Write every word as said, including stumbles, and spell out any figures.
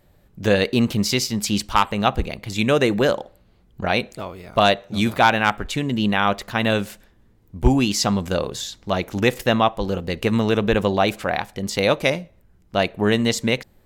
the inconsistencies popping up again, because you know they will, right? Oh, yeah. But no you've doubt. got an opportunity now to kind of buoy some of those, like lift them up a little bit, give them a little bit of a life raft and say, okay, like we're in this mix.